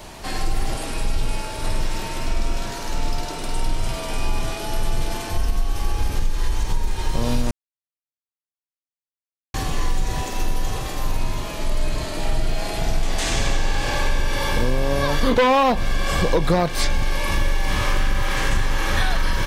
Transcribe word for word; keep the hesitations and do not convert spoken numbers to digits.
Oh, oh Gott.